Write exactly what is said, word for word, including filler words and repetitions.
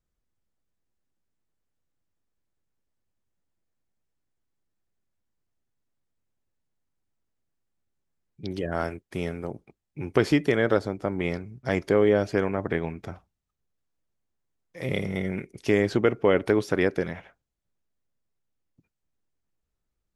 Ya entiendo. Pues sí, tienes razón también. Ahí te voy a hacer una pregunta. Em, ¿qué superpoder te gustaría tener?